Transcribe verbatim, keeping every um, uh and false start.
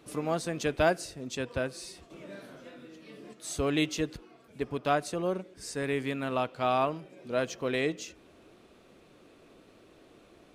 Frumos încetați, încetați. Solicit deputaților să revină la calm, dragi colegi.